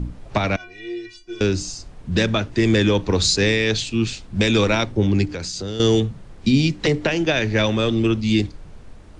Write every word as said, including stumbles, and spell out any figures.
parar arestas, debater melhor processos, melhorar a comunicação e tentar engajar o maior número de